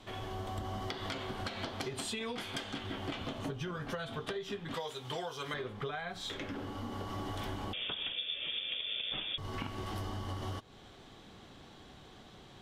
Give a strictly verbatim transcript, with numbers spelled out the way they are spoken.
It's sealed for during transportation because the doors are made of glass.